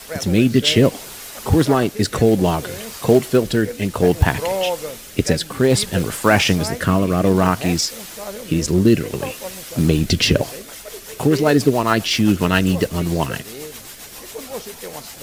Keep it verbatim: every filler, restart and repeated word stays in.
It's made to chill. Coors Light is cold lagered, cold filtered, and cold packaged. It's as crisp and refreshing as the Colorado Rockies. It is literally made to chill. Coors Light is the one I choose when I need to unwind.